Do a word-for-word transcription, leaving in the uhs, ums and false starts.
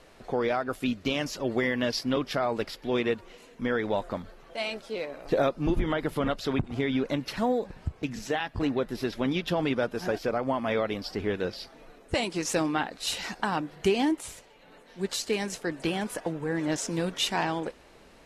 choreography, dance awareness, no child exploited. Mary, welcome. Thank you. Uh, move your microphone up so we can hear you, and tell exactly what this is. When you told me about this, I said, I want my audience to hear this. Thank you so much. Um, dance, which stands for Dance Awareness, No Child